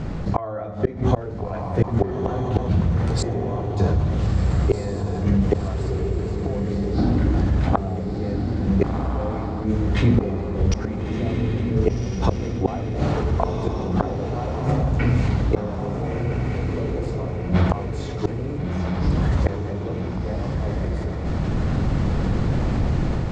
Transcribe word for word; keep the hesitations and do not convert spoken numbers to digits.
are a big part of what I think we're lacking so often in, in our cities, um, in, in knowing people treat each other in public life, also in private life, in focus on, on screens and, and looking down.